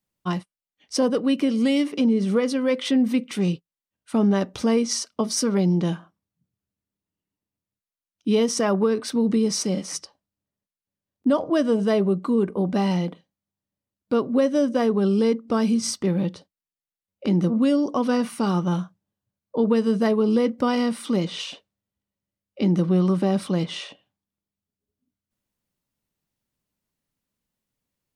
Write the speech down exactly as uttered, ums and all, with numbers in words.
life, so that we could live in his resurrection victory from that place of surrender. Yes, our works will be assessed, not whether they were good or bad, but whether they were led by his Spirit in the will of our Father, or whether they were led by our flesh in the will of our flesh.